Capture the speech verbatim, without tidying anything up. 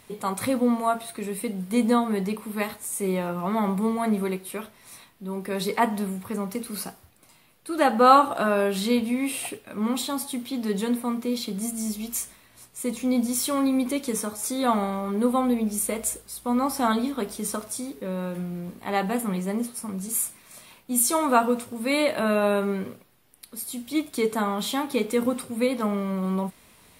C'est un très bon mois puisque je fais d'énormes découvertes, c'est vraiment un bon mois niveau lecture. Donc euh, j'ai hâte de vous présenter tout ça. Tout d'abord, euh, j'ai lu Mon chien stupide de John Fante chez dix dix-huit. C'est une édition limitée qui est sortie en novembre deux mille dix-sept. Cependant, c'est un livre qui est sorti euh, à la base dans les années soixante-dix. Ici, on va retrouver euh, Stupide, qui est un chien qui a été retrouvé dans... dans...